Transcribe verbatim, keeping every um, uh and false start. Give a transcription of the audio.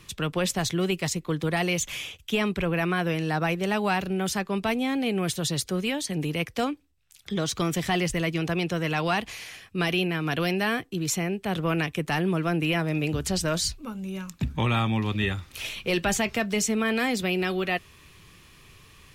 propuestas lúdicas y culturales que han programado en la Vall de Laguar, nos acompañan en nuestros estudios en directo los concejales del Ayuntamiento de Laguar, Marina Maruenda i Vicent Arbona. Què tal? Molt bon dia, benvinguts els dos. Bon dia. Hola, molt bon dia. El passat cap de setmana es va inaugurar